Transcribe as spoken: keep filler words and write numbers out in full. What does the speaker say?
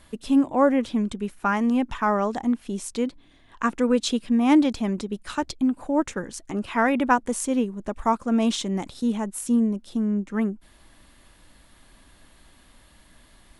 The king ordered him to be finely apparelled and feasted, after which he commanded him to be cut in quarters and carried about the city with the proclamation that he had seen the king drink.